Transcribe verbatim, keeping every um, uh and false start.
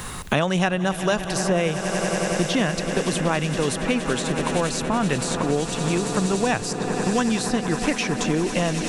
I only had enough left to say, "The gent that was writing those papers to the correspondence school to you from the West, the one you sent your picture to, and